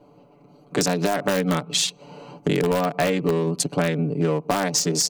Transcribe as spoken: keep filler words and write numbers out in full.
because I doubt very much that you are able to claim that your biases